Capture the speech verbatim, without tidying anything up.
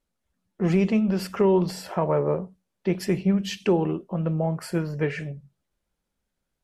Reading the scrolls, however, takes a huge toll on the monks' vision.